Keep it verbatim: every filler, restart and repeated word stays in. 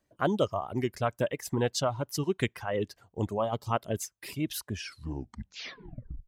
anderer angeklagter Ex-Manager hat zurückgekeilt und Wirecard als Krebs geschwurbelt.